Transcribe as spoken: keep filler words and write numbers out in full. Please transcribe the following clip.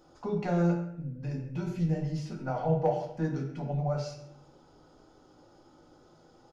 qu'aucun des deux finalistes n'a remporté de tournoi.